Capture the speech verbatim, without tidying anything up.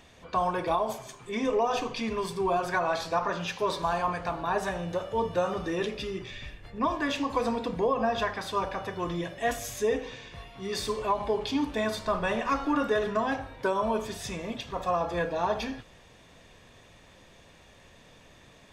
Tão legal. E lógico que nos duelos galácticos dá pra gente cosmar e aumentar mais ainda o dano dele, que não deixa uma coisa muito boa, né? Já que a sua categoria é C. Isso é um pouquinho tenso também. A cura dele não é tão eficiente, pra falar a verdade.